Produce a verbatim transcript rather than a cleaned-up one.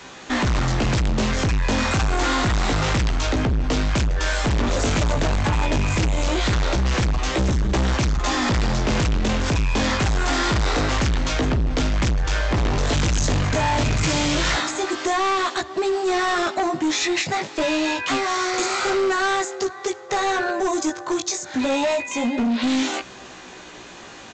От меня убежишь навеки. Из-за нас тут и там будет куча сплетен.